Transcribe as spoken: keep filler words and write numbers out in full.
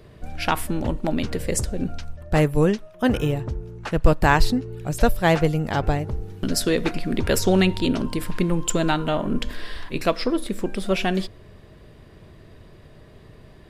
schaffen und Momente festhalten. Bei Wohl on Air. Reportagen aus der Freiwilligenarbeit. Und es soll ja wirklich um die Personen gehen und die Verbindung zueinander. Und ich glaube schon, dass die Fotos wahrscheinlich